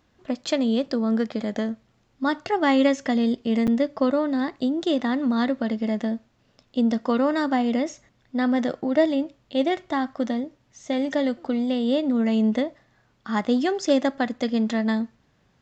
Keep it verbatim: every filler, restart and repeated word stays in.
பிரச்சனையே துவங்குகிறது. மற்ற வைரஸ்களில் இருந்து கொரோனா இங்கேதான் மாறுபடுகிறது. இந்த கொரோனா வைரஸ் நமது உடலின் எதிர்த்தாக்குதல் செல்களுக்குள்ளேயே நுழைந்து அதையும் சேதப்படுத்துகின்றன.